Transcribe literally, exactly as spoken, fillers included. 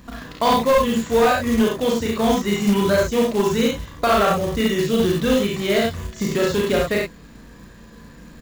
Encore une fois, une conséquence des inondations causées par la montée des eaux de deux rivières, situation qui affecte